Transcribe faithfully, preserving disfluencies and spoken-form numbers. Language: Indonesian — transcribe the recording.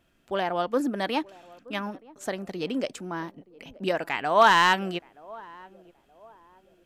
populer. Walaupun sebenarnya yang sering terjadi nggak cuma Bjorka doang gitu.